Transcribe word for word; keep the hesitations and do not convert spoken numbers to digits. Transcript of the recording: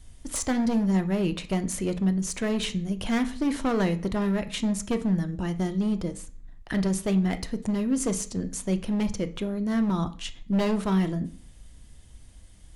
Withstanding their rage against the administration, they carefully followed the directions given them by their leaders, and as they met with no resistance, they committed during their march no violence.